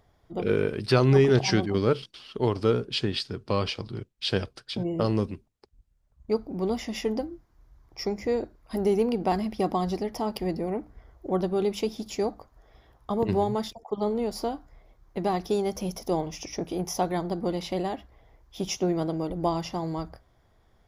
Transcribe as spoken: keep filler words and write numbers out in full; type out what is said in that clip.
Dur. Ee, canlı yayın Yok, açıyor anladım. diyorlar. Orada şey işte bağış alıyor şey yaptıkça. Hmm. Anladın. Yok, buna şaşırdım. Çünkü hani dediğim gibi ben hep yabancıları takip ediyorum. Orada böyle bir şey hiç yok. Hı Ama bu hı. amaçla kullanılıyorsa e, belki yine tehdit olmuştur. Çünkü Instagram'da böyle şeyler hiç duymadım, böyle bağış almak.